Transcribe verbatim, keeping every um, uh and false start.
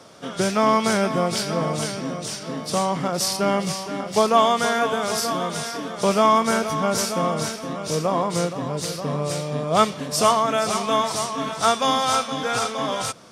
به نام دستم تا هستم، غلام دستم، غلامت هستم، غلامت هستم. سار الله ابا عبدالله